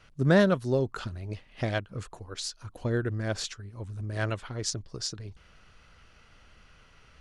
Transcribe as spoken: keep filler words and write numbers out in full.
The man of low cunning had, of course, acquired a mastery over the man of high simplicity.